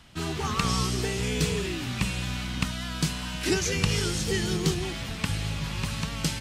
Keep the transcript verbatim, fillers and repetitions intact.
Cause he used to